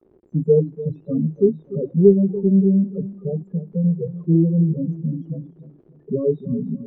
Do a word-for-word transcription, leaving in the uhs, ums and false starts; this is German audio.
Sie selbst verstand sich bei ihrer Gründung als Fortsetzung der früheren Menschenschaft gleichmäßig.